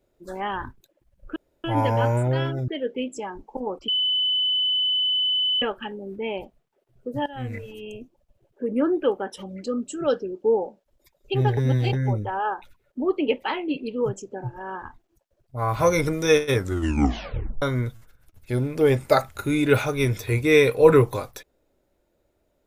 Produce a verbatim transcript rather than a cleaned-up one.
거야. 그런데 아, 막상대로 되지 않고 갔는데 그 사람이 음. 그 연도가 점점 줄어들고 생각한 것보다 모든 게 빨리 이루어지더라. 아, 하긴 근데 한 연도에 딱 그 일을 하긴 되게 어려울 것 같아.